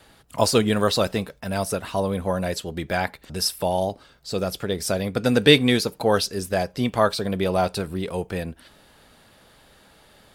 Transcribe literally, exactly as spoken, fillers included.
Also, Universal, I think, announced that Halloween Horror Nights will be back this fall, so that's pretty exciting. But then the big news, of course, is that theme parks are going to be allowed to reopen